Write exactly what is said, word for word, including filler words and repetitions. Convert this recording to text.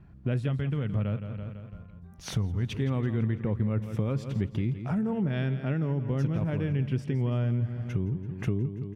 Let's jump into it, Bharat. So, which game are we going to be talking about first, Vicky? I don't know, man. I don't know. Bournemouth had an interesting one. True, true.